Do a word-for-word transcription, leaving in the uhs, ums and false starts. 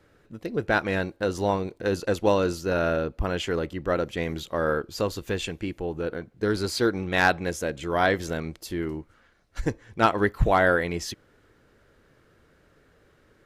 The thing with Batman, as long as as well as uh, Punisher, like you brought up, James, are self-sufficient people that are, there's a certain madness that drives them to not require any.